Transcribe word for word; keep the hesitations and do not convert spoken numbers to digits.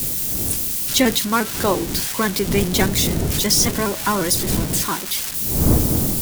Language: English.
Judge Mark Gold granted the injunction just several hours before the fight.